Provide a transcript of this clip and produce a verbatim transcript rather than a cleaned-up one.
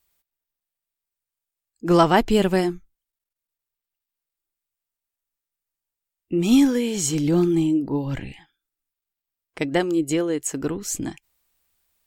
Глава первая. Милые зеленые горы. Когда мне делается грустно,